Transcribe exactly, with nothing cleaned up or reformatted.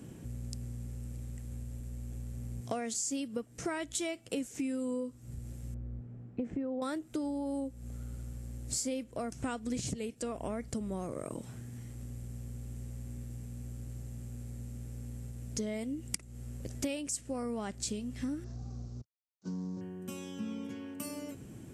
or save a project if you if you want to save or publish later or tomorrow. Then thanks for watching, huh?